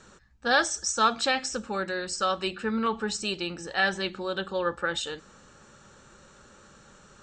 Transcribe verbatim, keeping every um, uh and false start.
Thus, Sobchak's supporters saw the criminal proceedings as a political repression.